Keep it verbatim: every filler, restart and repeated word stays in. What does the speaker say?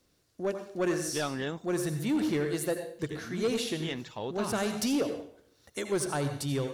what, what, is, what is in view here is that the creation was ideal. It was ideal